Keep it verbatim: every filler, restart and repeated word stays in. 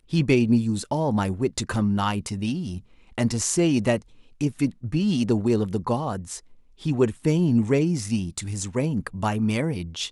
He bade me use all my wit to come nigh to thee, and to say that if it be the will of the gods, he would fain raise thee to his rank by marriage.